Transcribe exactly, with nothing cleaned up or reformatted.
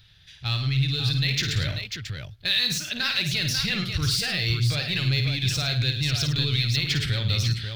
Um, I mean, he lives um, in Nature Trail. Nature Trail. And it's not against him per se, but, you know, maybe you decide that, you know, somebody living in Nature Trail doesn't